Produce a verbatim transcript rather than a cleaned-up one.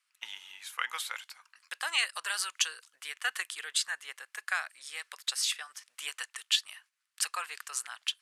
i swojego serca. Pytanie od razu, czy dietetyk i rodzina dietetyka je podczas świąt dietetycznie? Cokolwiek to znaczy.